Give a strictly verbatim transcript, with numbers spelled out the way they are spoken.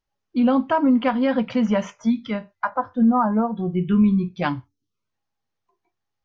Il entame une carrière ecclésiastique appartenant à l'ordre des dominicains.